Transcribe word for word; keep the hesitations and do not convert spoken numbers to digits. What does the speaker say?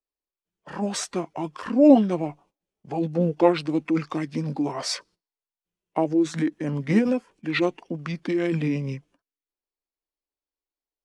роста огромного, во лбу у каждого только один глаз. А возле эмгенов лежат убитые олени.